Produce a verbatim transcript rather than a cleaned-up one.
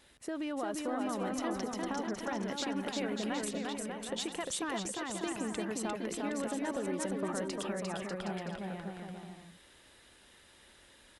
Sylvia was Sylvia for a moment tempted to tell her friend that she would carry the message, but she kept silent, thinking to herself that here was another reason for her to carry out her plan.